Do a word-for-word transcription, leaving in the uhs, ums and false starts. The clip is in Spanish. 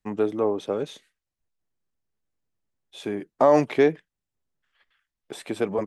Hombres lobo, ¿sabes? Sí, aunque es que ser buen